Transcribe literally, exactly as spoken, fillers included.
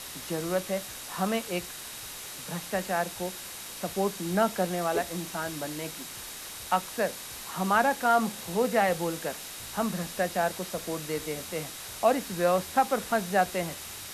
ज़रूरत है हमें एक भ्रष्टाचार को सपोर्ट न करने वाला इंसान बनने की। अक्सर हमारा काम हो जाए बोलकर हम भ्रष्टाचार को सपोर्ट देते रहते हैं और इस व्यवस्था पर फंस जाते हैं